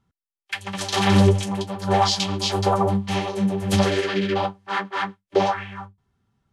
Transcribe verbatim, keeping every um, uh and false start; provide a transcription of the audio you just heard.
Listening to the